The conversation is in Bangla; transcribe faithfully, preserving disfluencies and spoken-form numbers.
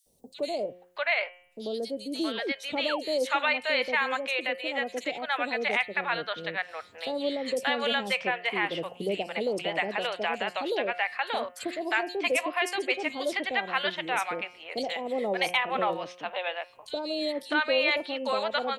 করে করে বললো যে দিদি সবাই তো এসে আমাকে এটা দিয়ে যাচ্ছে, দেখুন আমার কাছে একটা ভালো দশ টাকার নোট নেই। আমি বললাম দেখলাম যে হ্যাঁ সত্যি, মানে খুলে দেখালো যা যা দশ টাকা দেখালো তার থেকে হয়তো বেঁচে খুঁজছে যেটা ভালো সেটা আমাকে দিয়েছে, মানে এমন অবস্থা ভেবে দেখো। তো আমি কি করবো তখন